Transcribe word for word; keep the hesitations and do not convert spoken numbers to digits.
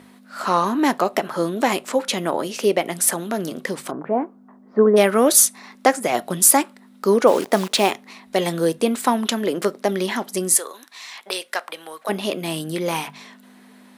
Khó mà có cảm hứng và hạnh phúc cho nổi khi bạn đang sống bằng những thực phẩm rác. Julia Rose, tác giả cuốn sách Cứu rỗi tâm trạng và là người tiên phong trong lĩnh vực tâm lý học dinh dưỡng, đề cập đến mối quan hệ này như là